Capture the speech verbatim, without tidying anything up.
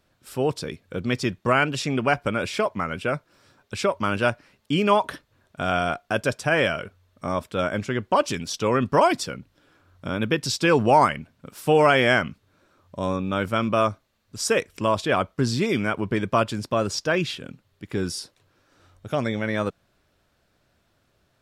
forty, admitted brandishing the weapon at a shop manager, a shop manager, Enoch uh, Adateo, after entering a budget store in Brighton uh, in a bid to steal wine at four a.m. on November the sixth last year. I presume that would be the Budgeons by the station, because I can't think of any other...